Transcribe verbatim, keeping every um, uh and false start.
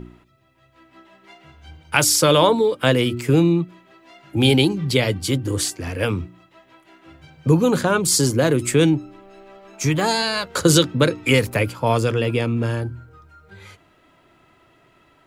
Assalomu alaykum mening jajji do'stlarim. Bugun ham sizlar uchun juda qiziq bir ertak hozirlaganman.